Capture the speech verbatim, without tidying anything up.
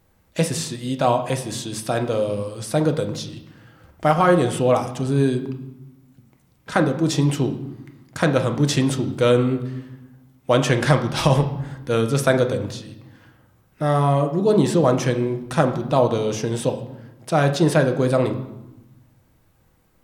S 十一 到 S 十三 的三个等级。白话一点说啦，就是看得不清楚、看得很不清楚跟完全看不到的这三个等级。那如果你是完全看不到的选手，在竞赛的规章里